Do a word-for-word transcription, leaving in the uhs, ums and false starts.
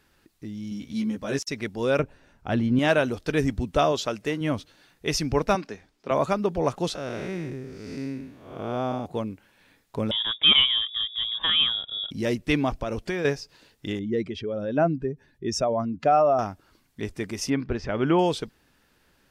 y, y me parece que poder alinear a los tres diputados salteños es importante, trabajando por las cosas con, con la... y hay temas para ustedes eh, y hay que llevar adelante esa bancada este, que siempre se habló, se...